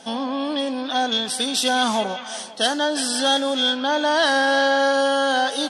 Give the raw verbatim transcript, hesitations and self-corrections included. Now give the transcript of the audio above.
من ألف شهر تنزل الملائكة